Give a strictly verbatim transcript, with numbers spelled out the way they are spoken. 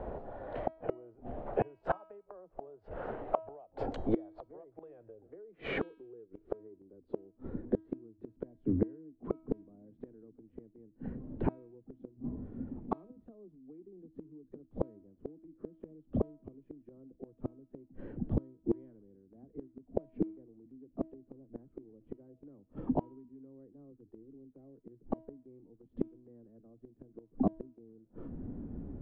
It was, his top eight berth was abrupt. Yes, abruptly ended. Very short-lived for Hayden Detzel, as he was dispatched very quickly by our Standard Open champion, Tyler Wilkerson. Avitel is waiting to see who it's going to play against. Will it be Chris Janis playing Punishing Jund or Thomas Hake playing Reanimator? That is the question. Again, when we do get updates on that match, we will let you guys know. All that we do know right now is that David Winsauer is up a game over Stephen Mann at Aussie Tendrils, up a game